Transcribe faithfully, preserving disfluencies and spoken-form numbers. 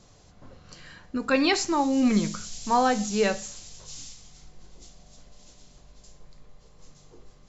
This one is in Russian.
Ну, конечно, умник. Молодец.